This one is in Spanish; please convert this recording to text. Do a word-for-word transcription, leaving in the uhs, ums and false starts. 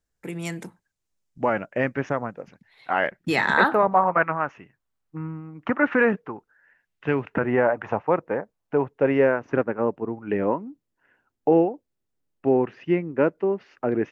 Aburrimiento. Bueno, empezamos entonces. A ver, esto Ya. va más o menos así. Mm, ¿qué prefieres tú? ¿Te gustaría, empieza fuerte, ¿eh? ¿Te gustaría ser atacado por un león o por cien gatos agresivos?